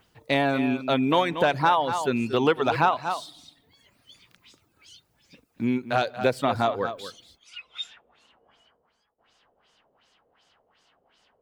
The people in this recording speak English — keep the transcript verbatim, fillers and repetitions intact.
and anoint that house and deliver the house. Uh, that's not how it works.